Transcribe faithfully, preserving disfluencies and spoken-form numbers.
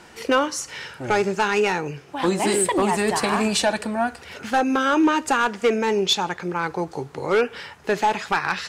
Nos, roedd y dda iawn. Oedd y teulu siarad Cymraeg? Fy mam a dad ddim yn siarad Cymraeg o gwbl. Fy ferch fach